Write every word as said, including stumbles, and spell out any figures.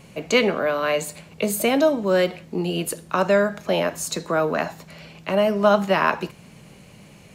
I didn't realize is sandalwood needs other plants to grow with. And I love that because